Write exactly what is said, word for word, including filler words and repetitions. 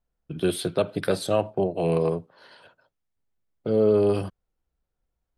de cette application pour, euh, euh,